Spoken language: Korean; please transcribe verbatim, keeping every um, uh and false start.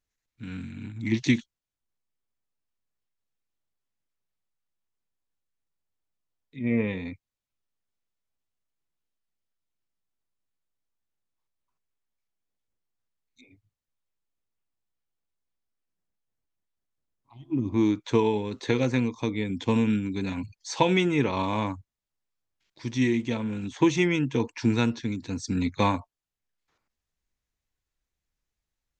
음, 일찍, 예, 그, 저, 제가 생각하기엔 저는 그냥 서민이라 굳이 얘기하면 소시민적 중산층 있지 않습니까?